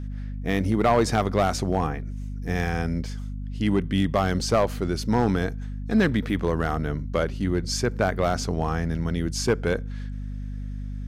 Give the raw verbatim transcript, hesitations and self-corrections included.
and he would always have a glass of wine, and he would be by himself for this moment, and there'd be people around him, but he would sip that glass of wine, and when he would sip it,